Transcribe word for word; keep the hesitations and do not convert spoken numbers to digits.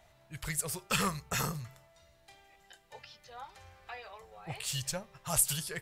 Übrigens auch so... Okita, are you alright? Okita? Hast du dich